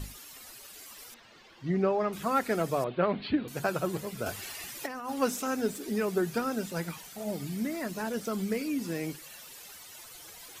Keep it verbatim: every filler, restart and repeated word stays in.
You know what I'm talking about, don't you? That, I love that. And all of a sudden, it's, you know, they're done. It's like, oh man, that is amazing.